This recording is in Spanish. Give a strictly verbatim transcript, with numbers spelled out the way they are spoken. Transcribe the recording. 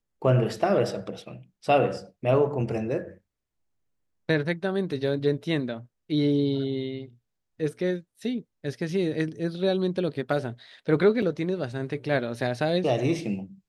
cuando estaba esa persona, ¿sabes? ¿Me hago comprender? Perfectamente, yo, yo entiendo. Y es que sí, es que sí, es, es realmente lo que pasa. Pero creo que lo tienes bastante claro. O sea, ¿sabes? Clarísimo.